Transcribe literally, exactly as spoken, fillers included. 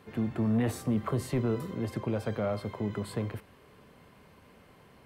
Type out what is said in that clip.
Du, du næsten i princippet, hvis det kunne lade sig gøre, så kunne du sænke